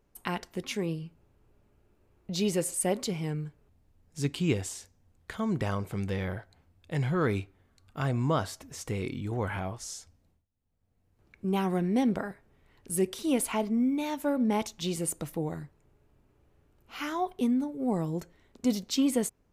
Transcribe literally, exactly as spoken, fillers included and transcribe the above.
at the tree. Jesus said to him, "Zacchaeus, come down from there, and hurry, I must stay at your house." Now remember, Zacchaeus had never met Jesus before. How in the world did Jesus